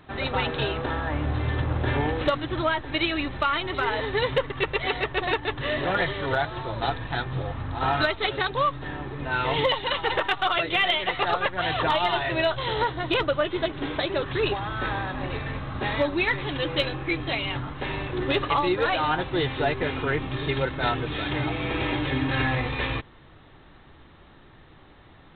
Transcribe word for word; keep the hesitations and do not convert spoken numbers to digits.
See, Winky. So this is the last video you find of us. You're going to Drexel, not Temple. Uh, Do I say Temple? No. Oh, I get it. Gonna die. I yeah, but what if he's like some psycho creep? Well, we're convincing of creeps right now. We have if all he was right. honestly a psycho creep, he would have found us by now.